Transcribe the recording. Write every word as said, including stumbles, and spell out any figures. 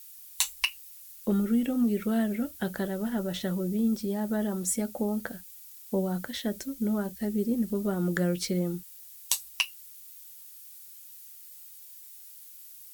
Omurwaire omwirwariro akaraba aha bashaho bingi yaaba aramusya konka, owaakashatu n'owaakabiri nibo baamugarukiremu.